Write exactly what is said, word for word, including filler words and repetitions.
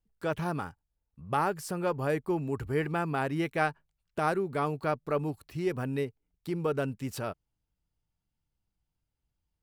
कथामा बाघसँग भएको मुठभेडमा मारिएका तारू गाउँका प्रमुख थिए भन्ने किंवदन्ती छ।